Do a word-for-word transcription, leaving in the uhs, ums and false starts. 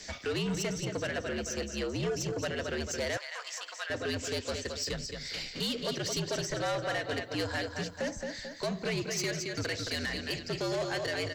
provincias, cinco para la provincia del Biobío, cinco para la provincia de Arauco y cinco para la provincia de Concepción. Y otros cinco reservados para colectivos artistas con proyección regional. Esto todo a través